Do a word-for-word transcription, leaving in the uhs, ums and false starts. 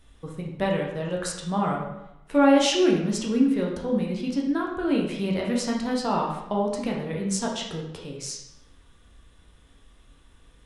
will think better of their looks tomorrow, for I assure you Mister Wingfield told me that he did not believe he had ever sent us off altogether in such good case.